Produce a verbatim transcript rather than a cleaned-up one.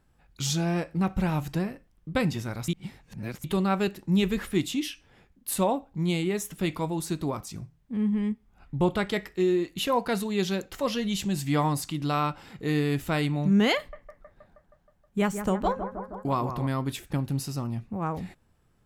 Że naprawdę będzie zaraz. I to nawet nie wychwycisz, co nie jest fejkową sytuacją. Mhm. Bo tak jak y, się okazuje, że tworzyliśmy związki dla y, fejmu. My? Ja z tobą? Wow, to miało być w piątym sezonie. Wow.